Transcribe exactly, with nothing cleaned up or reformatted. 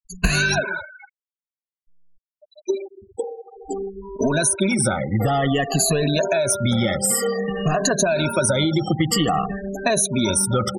Unasikiliza idhaa ya Kiswahili ya S B S. Pata taarifa zaidi kupitia s b s dot